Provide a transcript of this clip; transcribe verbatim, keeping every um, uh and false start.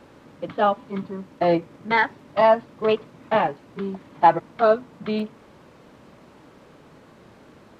itself into a mass as great as the fabric of the